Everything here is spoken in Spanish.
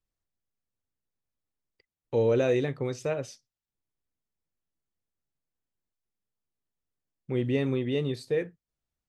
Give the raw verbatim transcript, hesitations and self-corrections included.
Hola Dylan, ¿cómo estás? Muy bien, muy bien. ¿Y usted?